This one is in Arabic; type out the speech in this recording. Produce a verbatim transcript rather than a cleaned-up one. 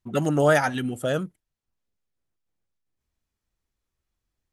قدامه ان هو يعلمه، فاهم.